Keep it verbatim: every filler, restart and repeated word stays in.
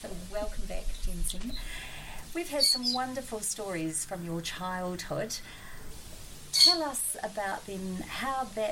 Welcome back, Jensen. We've had some wonderful stories from your childhood. Tell us about them, how that